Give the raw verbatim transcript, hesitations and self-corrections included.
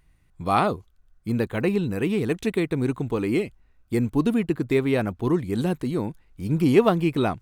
Wow! இந்த கடையில் நிறைய எலெக்ட்ரிக் ஐட்டம் இருக்கும் போலயே, என் புது வீட்டுக்கு தேவையான பொருள் எல்லாத்தையும் இங்கேயே வாங்கிக்கலாம்.